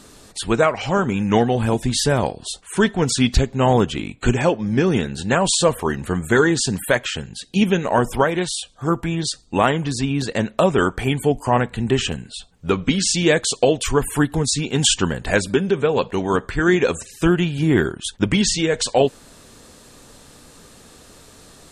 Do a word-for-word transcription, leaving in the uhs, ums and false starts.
without harming normal healthy cells. Frequency technology could help millions now suffering from various infections, even arthritis, herpes, Lyme disease, and other painful chronic conditions. The B C X Ultra Frequency instrument has been developed over a period of thirty years. The B C X Ultra